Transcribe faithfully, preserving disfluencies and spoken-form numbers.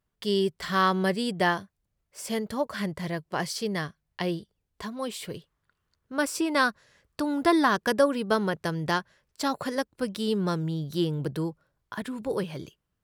ꯀꯤ ꯊꯥ ꯃꯔꯤꯗ ꯁꯦꯟꯊꯣꯛ ꯍꯟꯊꯔꯛꯄ ꯑꯁꯤꯅ ꯑꯩ ꯊꯝꯃꯣꯏ ꯁꯣꯛꯏ, ꯃꯁꯤꯅ ꯇꯨꯡꯗ ꯂꯥꯛꯀꯗꯧꯔꯤꯕ ꯃꯇꯝꯗ ꯆꯥꯎꯈꯠꯂꯛꯄꯒꯤ ꯃꯃꯤ ꯌꯦꯡꯕꯗꯨ ꯑꯔꯨꯕ ꯑꯣꯏꯍꯜꯂꯤ꯫